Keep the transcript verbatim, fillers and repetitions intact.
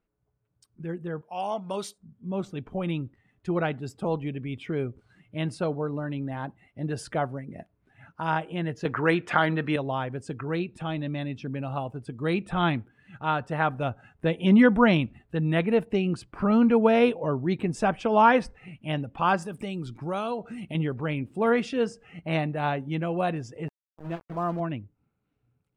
they're they're all most mostly pointing to what I just told you to be true. And so we're learning that and discovering it. Uh, and it's a great time to be alive. It's a great time to manage your mental health. It's a great time uh, to have the, the in your brain, the negative things pruned away or reconceptualized, and the positive things grow, and your brain flourishes. And uh, you know what is, is tomorrow morning?